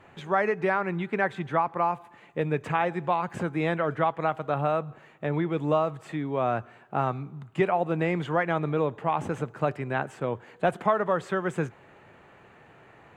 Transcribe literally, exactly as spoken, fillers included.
Just write it down, and you can actually drop it off in the tithe box at the end or drop it off at the hub. And we would love to uh, um, get all the names right now in the middle of the process of collecting that. So that's part of our services.